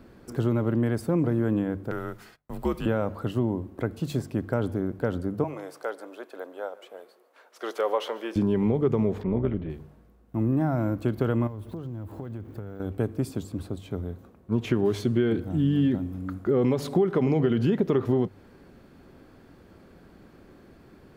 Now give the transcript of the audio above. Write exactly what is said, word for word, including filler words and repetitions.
Скажу на примере в своем районе. Это в год я обхожу практически каждый, каждый дом, и с каждым жителем я общаюсь. Скажите, а в вашем ведении много домов, много людей? У меня территория моего служения входит пять тысяч семьсот человек. Ничего себе. Да, и да, да. Насколько много людей, которых вы...